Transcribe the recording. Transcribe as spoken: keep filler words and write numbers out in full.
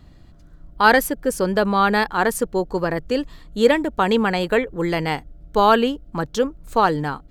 அரசுக்கு சொந்தமான அரசு போக்குவரத்தில் இரண்டு பணிமனைகள் உள்ளன: பாலி மற்றும் ஃபால்னா.